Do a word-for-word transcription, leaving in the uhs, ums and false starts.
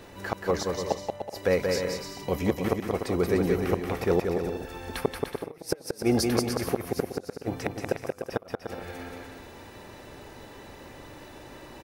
covers aspects of your property within your property law. It means twenty-four